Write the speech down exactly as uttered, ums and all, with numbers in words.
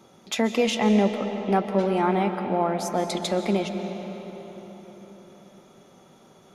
Turkish and Nap- Napoleonic Wars led to tokenisation